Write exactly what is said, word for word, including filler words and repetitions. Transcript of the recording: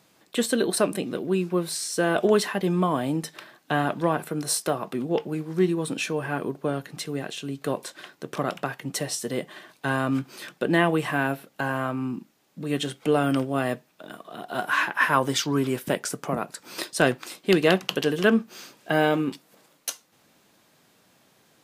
Just a little something that we was uh, always had in mind uh, right from the start, but what we really wasn't sure how it would work until we actually got the product back and tested it. Um, but now we have, um, we are just blown away uh, uh, how this really affects the product. So here we go. Um,